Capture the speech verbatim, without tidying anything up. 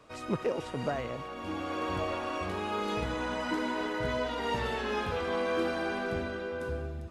Smells so bad.